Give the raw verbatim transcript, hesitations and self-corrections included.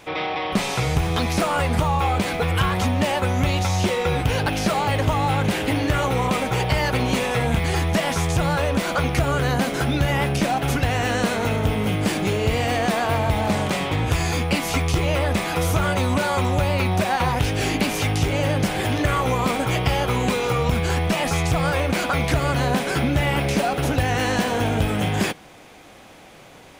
I'm trying hard, but I can never reach you. I tried hard and no one ever knew. This time I'm gonna make a plan, yeah. If you can't find your own way back, if you can't, no one ever will. This time I'm gonna make a plan.